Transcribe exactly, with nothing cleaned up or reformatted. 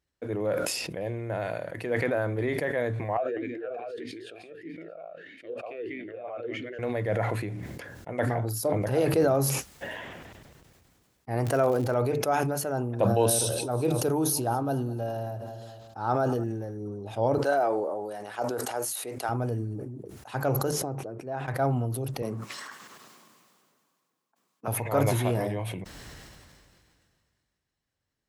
دلوقتي، لان كده كده امريكا كانت معاديه للاتحاد السوفيتي، ف- فاوكي يعني هم ما عندهمش مانع ان هم يجرحوا فيهم. عندك ما حق، بالظبط عندك حق. هي كده اصلا. يعني انت لو انت لو جبت واحد مثلا، طب آه، بص. لو جبت روسي عمل آه، عمل ال- الحوار ده، او او يعني حد من الاتحاد السوفيتي عمل ال- حكى القصه، هتلا- هتلاقيها حكاها من منظور تاني لو فكرت عندك حق فيها مليون يعني. في المية.